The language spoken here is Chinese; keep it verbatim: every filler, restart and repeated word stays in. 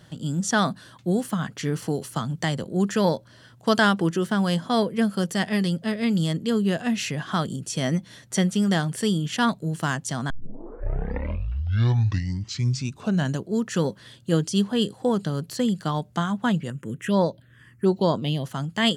影响无法支付房贷的屋主。扩大补助范围后，任何在二零二二年六月二十号以前曾经两次以上无法缴纳经济困难的屋主，有机会获得最高八万元补助。如果没有房贷，